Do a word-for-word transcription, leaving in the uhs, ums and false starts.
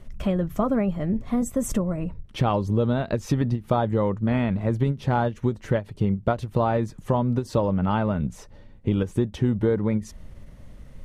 Caleb Fotheringham has the story. Charles Limmer, a seventy-five-year-old man, has been charged with trafficking butterflies from the Solomon Islands. He listed two birdwing